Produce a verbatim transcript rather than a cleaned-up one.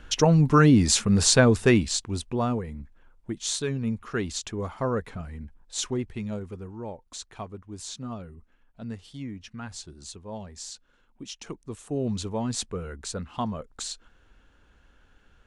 A strong breeze from the southeast was blowing, which soon increased to a hurricane, sweeping over the rocks covered with snow and the huge masses of ice, which took the forms of icebergs and hummocks.